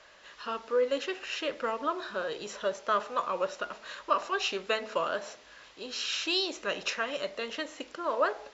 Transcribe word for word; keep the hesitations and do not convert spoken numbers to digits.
Her relationship problem her is her staff, not our staff. What for she vent for us? Is she is like trying attention seeker or what?